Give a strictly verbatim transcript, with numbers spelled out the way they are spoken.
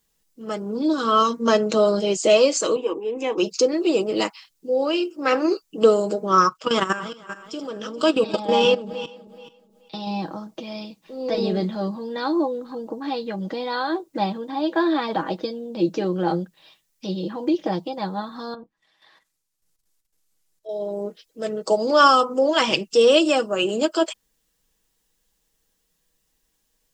Mình hả? Mình thường thì sẽ sử dụng những gia vị chính, ví dụ như là muối, mắm, đường, bột ngọt thôi à, chứ mình không có dùng bột nêm. À, à ok. Tại vì bình Ừ. thường Hương nấu Hương Hương cũng hay dùng cái đó, mà Hương thấy có hai loại trên thị trường lận, thì không biết là cái nào ngon hơn. Ồ, mình cũng ờ, muốn là hạn chế gia vị nhất có